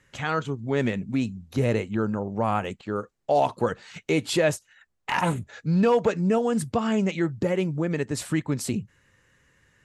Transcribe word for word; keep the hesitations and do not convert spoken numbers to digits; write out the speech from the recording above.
encounters with women, we get it. You're neurotic. You're awkward. It just, ah, no, but no one's buying that you're betting women at this frequency.